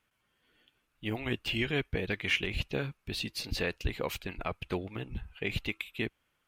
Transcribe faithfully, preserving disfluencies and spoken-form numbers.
Junge Tiere beider Geschlechter besitzen seitlich auf dem Abdomen rechteckige